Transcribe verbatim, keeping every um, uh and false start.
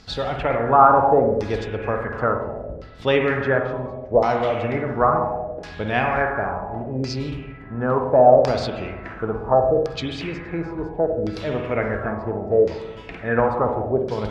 So I've tried a lot of things to get to the perfect turkey. Flavor injections, dry rubs, and even brine. But now I have found an easy, no-fail recipe for the perfect, juiciest, tastiest turkey you've ever put on your Thanksgiving table. And it all starts with Wishbone.